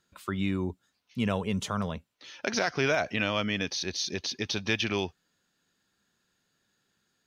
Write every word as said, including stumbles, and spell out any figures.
for you, you know, internally? Exactly that. You know, I mean, it's, it's, it's, it's a digital